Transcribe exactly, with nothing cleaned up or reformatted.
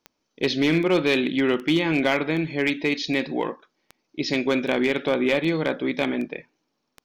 Es miembro del European Garden Heritage Network y se encuentra abierto a diario gratuitamente.